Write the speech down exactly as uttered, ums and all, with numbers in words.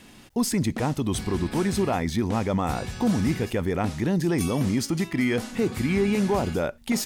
O Sindicato dos Produtores Rurais de Lagamar comunica que haverá grande leilão misto de cria, recria e engorda, que